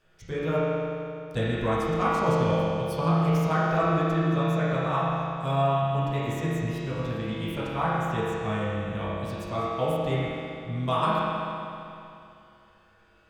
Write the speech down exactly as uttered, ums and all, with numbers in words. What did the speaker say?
Später Danny Bryans Vertrag ausgelaufen. Und zwar exakt dann mit dem Samstag danach. Äh, und er ist jetzt nicht mehr unter W W E-Vertrag, ist jetzt ein, ja, ist jetzt quasi auf dem Markt.